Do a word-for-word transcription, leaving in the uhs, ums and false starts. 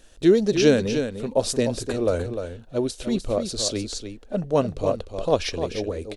During the During journey, journey from Ostend to Cologne, Cologne, I was three I was parts three asleep, asleep and one part partially awake.